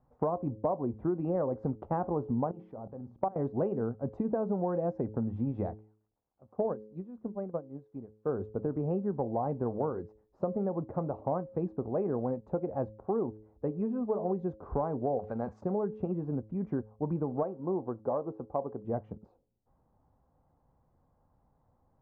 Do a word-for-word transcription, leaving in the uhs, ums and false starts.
frothy bubbly through the air like some capitalist money shot that inspires later a two thousand word essay from Zizek. Of course, users complained about Newsfeed at first, but their behavior belied their words, something that would come to haunt Facebook later when it took it as proof that users would always just cry wolf and that similar changes in the future would be the right move regardless of public objections.